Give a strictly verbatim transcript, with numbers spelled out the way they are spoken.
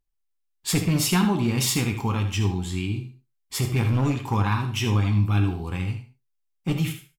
Se pensiamo di essere coraggiosi, se per noi il coraggio è un valore, è difficile